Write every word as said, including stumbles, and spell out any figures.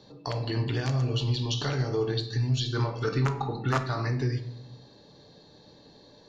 aunque empleaba los mismos cargadores, tenía un sistema operativo completamente diferente.